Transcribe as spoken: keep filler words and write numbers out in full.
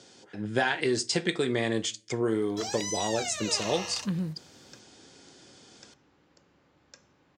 That is typically managed through the wallets themselves. Mm-hmm.